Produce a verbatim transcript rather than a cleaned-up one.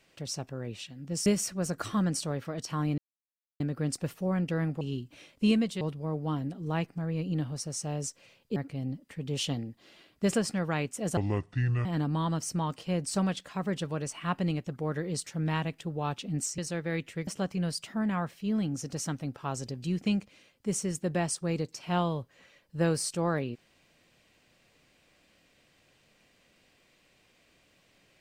after separation. This, this was a common story for Italian immigrants before and during World War One. The image of World War One, like Maria Hinojosa says, is American tradition. This listener writes, as a Latina and a mom of small kids, so much coverage of what is happening at the border is traumatic to watch and see. These are very tricky. Us Latinos turn our feelings into something positive. Do you think this is the best way to tell those stories?